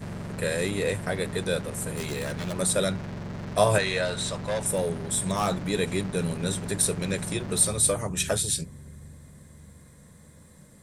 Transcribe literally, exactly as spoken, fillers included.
كأي أي حاجة كده ترفيهية. يعني أنا مثلا اه هي ثقافة وصناعة كبيرة جدا والناس بتكسب منها كتير، بس أنا الصراحة مش حاسس